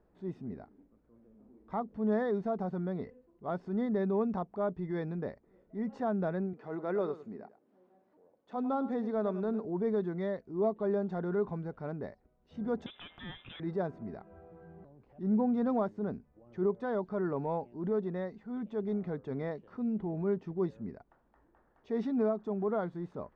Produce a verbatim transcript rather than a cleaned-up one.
수 있습니다. 각 분야의 의사 다섯 명이 왓슨이 내놓은 답과 비교했는데 일치한다는 결과를 얻었습니다. 천만 페이지가 넘는 오백여 종의 의학 관련 자료를 검색하는데 십여 초 걸리지 않습니다. 인공지능 왓슨은 조력자 역할을 넘어 의료진의 효율적인 결정에 큰 도움을 주고 있습니다. 최신 의학 정보를 알 수 있어